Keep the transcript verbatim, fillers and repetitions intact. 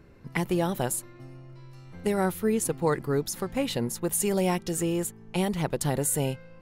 At the office, there are free support groups for patients with celiac disease and hepatitis C.